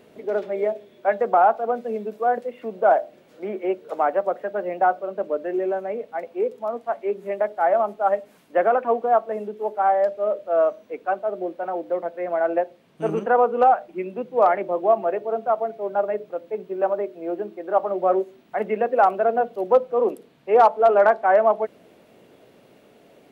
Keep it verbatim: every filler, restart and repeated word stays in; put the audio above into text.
गरज नाहीये, कारण ते बाळासाहेबांचं हिंदुत्व आहे आणि ते शुद्ध आहे. मी एक माझ्या पक्षाचा झेंडा आजपर्यंत बदललेला नाही आणि एक माणूस हा एक झेंडा कायम आमचा आहे. जगाला ठाऊक आहे आपलं हिंदुत्व काय आहे असं एकांतात बोलताना उद्धव ठाकरे हे म्हणाले. तर दुसऱ्या बाजूला हिंदुत्व आणि भगवा मरेपर्यंत आपण सोडणार नाहीत. प्रत्येक जिल्ह्यामध्ये एक नियोजन केंद्र आपण उभारू आणि जिल्ह्यातील आमदारांना सोबत करून हे आपला लढा कायम आपण